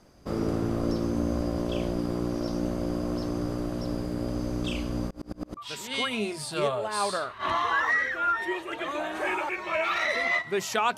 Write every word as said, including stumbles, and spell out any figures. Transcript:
The screams get louder. Feels like a volcano in my eye. The shock